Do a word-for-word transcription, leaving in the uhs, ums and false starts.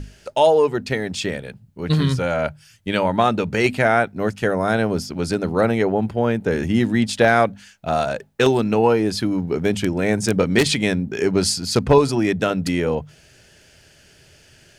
all over Terrence Shannon, which mm-hmm. is, uh, you know, Armando Bacot, North Carolina, was was in the running at one point. That he reached out. Uh, Illinois is who eventually lands him, but Michigan, it was supposedly a done deal.